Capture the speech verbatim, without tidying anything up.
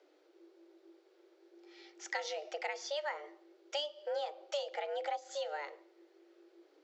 Скажи, ты красивая? Ты? Нет, ты некрасивая.